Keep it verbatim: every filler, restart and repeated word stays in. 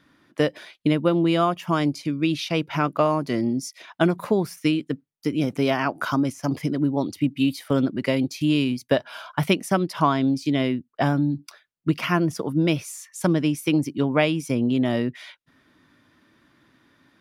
That, you know, when we are trying to reshape our gardens, and of course the, the, the you know, the outcome is something that we want to be beautiful and that we're going to use. But I think sometimes, you know, um, we can sort of miss some of these things that you're raising, you know.